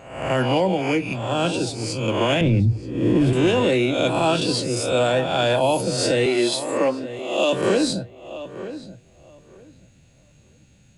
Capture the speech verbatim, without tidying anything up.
Our normal waking consciousness in the brain is really a consciousness that I, I often say is from a prison.